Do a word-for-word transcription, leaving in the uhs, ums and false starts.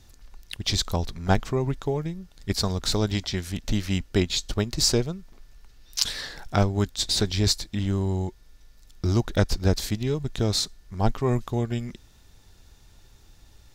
which is called macro recording. It's on Loxology T V page twenty-seven. I would suggest you look at that video because macro recording